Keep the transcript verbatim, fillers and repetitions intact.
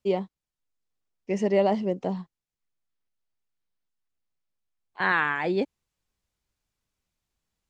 Ya, ¿qué sería la desventaja? Ay,